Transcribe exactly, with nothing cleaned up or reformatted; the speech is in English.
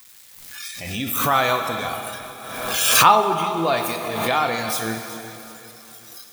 and you cry out to God, how would you like it if God answered